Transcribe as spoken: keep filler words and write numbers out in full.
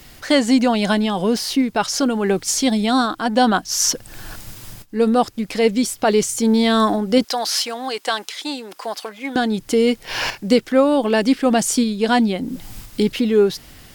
président iranien reçu par son homologue syrien à Damas. Le meurtre du gréviste palestinien en détention est un crime contre l'humanité, déplore la diplomatie iranienne. Et puis le